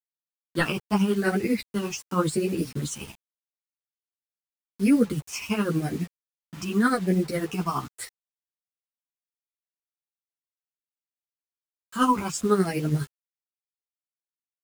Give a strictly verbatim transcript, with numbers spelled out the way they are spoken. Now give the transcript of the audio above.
ja että heillä on yhteys toisiin ihmisiin. Judith Hellman, Die Narben der Gewalt. Hauras maailma.